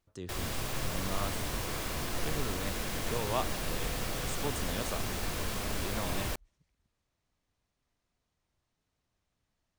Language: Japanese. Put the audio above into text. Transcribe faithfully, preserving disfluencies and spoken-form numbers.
というふうに思います。ということでね、今日は、えー、スポーツの良さっていうのをね